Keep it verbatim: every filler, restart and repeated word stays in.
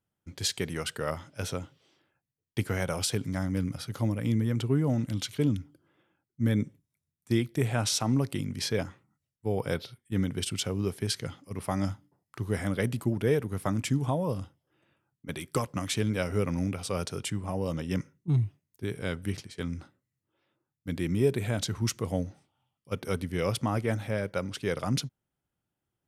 det skal de også gøre. Altså, det gør jeg da også selv en gang imellem. Altså, kommer der en med hjem til rygeovnen eller til grillen. Men det er ikke det her samlergen, vi ser, hvor at, jamen, hvis du tager ud og fisker, og du fanger, du kan have en rigtig god dag, og du kan fange tyve havredder. Men det er godt nok sjældent, jeg har hørt om nogen, der så har taget tyve havredder med hjem. Mm. Det er virkelig sjældent. Men det er mere det her til husbehov. Og, og de vil også meget gerne have, at der måske er et rense.